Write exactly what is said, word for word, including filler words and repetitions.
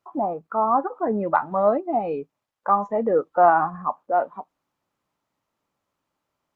này có rất là nhiều bạn mới này, con sẽ được ờ, học ờ, học